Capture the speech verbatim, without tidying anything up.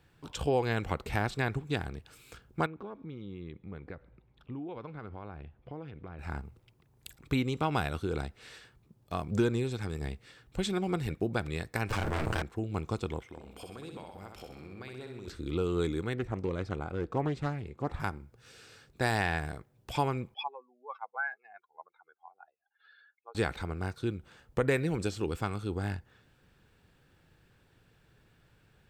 โชว์งานพอดแคสต์งานทุกอย่างเนี่ยมันก็มีเหมือนกับรู้ว่าต้องทำไปเพราะอะไรเพราะเราเห็นปลายทางปีนี้เป้าหมายเราคืออะไรเอ่อเดือนนี้เราจะทำยังไงเพราะฉะนั้นพอมันเห็นปุ๊บแบบนี้การผ่านวันการพรุ่งมันก็จะลดลงผมไม่ได้บอกว่าผมไม่เล่นมือถือเลยหรือไม่ได้ทำตัวไร้สาระเลยก็ไม่ใช่ก็ทำแต่พอมันพอเรารู้อะครับว่างานของเรามันทำไปเพราะอะไรเราจะอยากทำมันมากขึ้นประเด็นที่ผมจะสรุปให้ฟังก็คือว่า